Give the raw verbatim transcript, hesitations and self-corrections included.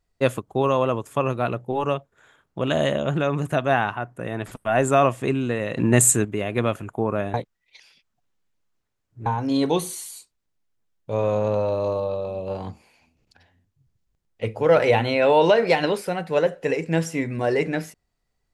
ليا في الكورة ولا بتفرج على كورة ولا ولا بتابعها حتى يعني، فعايز اعرف ايه اللي الناس بيعجبها في الكورة يعني. يعني بص، آه الكرة يعني والله، يعني بص انا اتولدت لقيت نفسي، ما لقيت نفسي